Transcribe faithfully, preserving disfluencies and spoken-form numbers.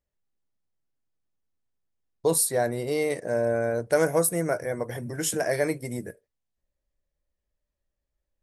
بص يعني ايه، آه تامر حسني ما, يعني ما بحبلوش الاغاني الجديده.